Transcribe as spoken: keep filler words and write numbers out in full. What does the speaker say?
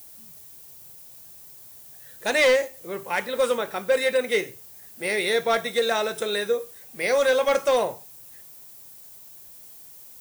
కానీ ఇప్పుడు పార్టీల కోసం కంపేర్ చేయడానికి ఇది మేము ఏ పార్టీకి వెళ్ళే ఆలోచన లేదు, మేము నిలబడతాం.